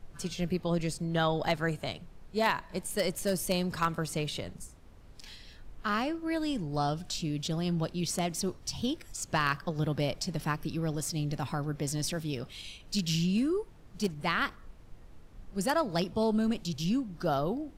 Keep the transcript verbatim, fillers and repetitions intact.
teaching to people who just know everything. Yeah, it's it's those same conversations. I really love, too, Jillian, what you said. So take us back a little bit to the fact that you were listening to the Harvard Business Review. Did you, did that, was that a light bulb moment? Did you go